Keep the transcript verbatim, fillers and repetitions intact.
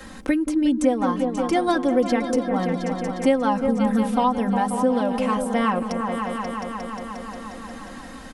Bring to me Dilla, Dilla the rejected one, Dilla whom her father Masilo cast out.